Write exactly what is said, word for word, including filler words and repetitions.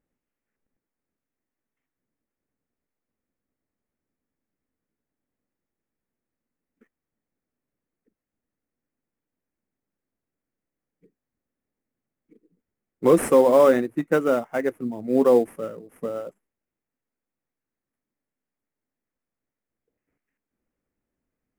بص، هو اه يعني في كذا حاجة في المعمورة وفي, وفي